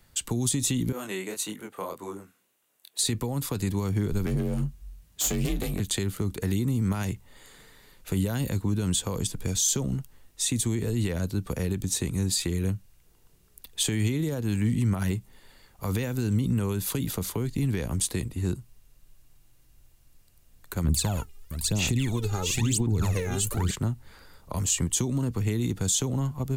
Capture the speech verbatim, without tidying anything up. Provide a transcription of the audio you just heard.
Positive og negative påbud. Se bort fra det, du har hørt og vil høre. Søg helt enkelt tilflugt alene i mig, for jeg er guddoms højeste person, situeret i hjertet på alle betingede sjæle. Søg helhjertet ly i mig, og vær ved min nåde fri for frygt i enhver omstændighed. Kommentar. Shri Udhav, Shri Udhav, Krishna, om symptomerne på hellige personer og